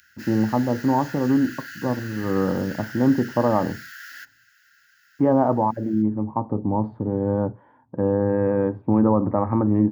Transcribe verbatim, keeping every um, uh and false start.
في لحد ألفين وعشرة دول أكتر أفلام تتفرج عليها. فيها بقى أبو علي، في محطة مصر، آه، آه، اسمه إيه دوت بتاع محمد هنيدي،